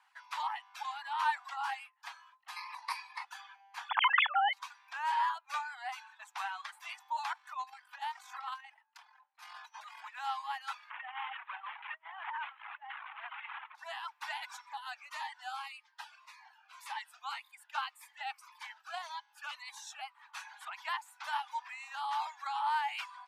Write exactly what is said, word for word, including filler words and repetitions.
What would I write? Elaborate as well as these four chords that stride. Well, if we know what I'm saying, well, we'll have a better real bitch cogging at night. Besides, Mikey's got sticks to keep lit up to this shit, so I guess that will be alright.